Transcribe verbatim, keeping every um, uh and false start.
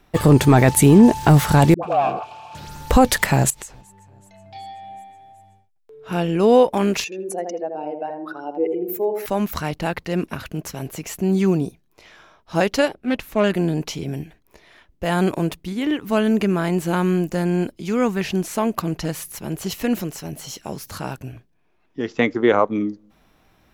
Hintergrundmagazin auf Radio Podcast. Hallo und schön seid ihr dabei beim Rabe-Info vom Freitag, dem achtundzwanzigsten Juni. Heute mit folgenden Themen. Bern und Biel wollen gemeinsam den Eurovision Song Contest zwanzig fünfundzwanzig austragen. Ja, ich denke, wir haben